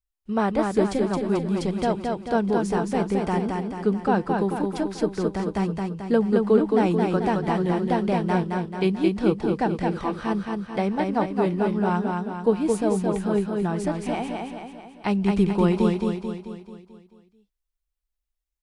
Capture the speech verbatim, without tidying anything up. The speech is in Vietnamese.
Mà đất dưới chân Ngọc Huyền như chấn động, toàn bộ dáng vẻ tươi tắn, cứng cỏi của cô phút chốc sụp đổ tan tành. Lồng ngực cô lúc này như có tảng đá lớn đang đè nặng, đến hít thở cũng cảm thấy khó khăn. Đáy mắt Ngọc Huyền loang loáng, cô hít sâu một hơi, nói rất khẽ: anh đi tìm cô ấy đi.